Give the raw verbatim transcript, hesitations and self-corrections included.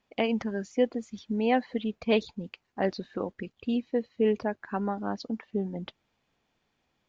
Er interessierte sich mehr für die Technik, also für Objektive, Filter, Kameras und Filmentwicklung.